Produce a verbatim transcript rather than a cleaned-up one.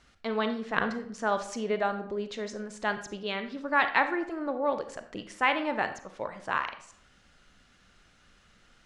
And when he found himself seated on the bleachers and the stunts began, he forgot everything in the world except the exciting events before his eyes.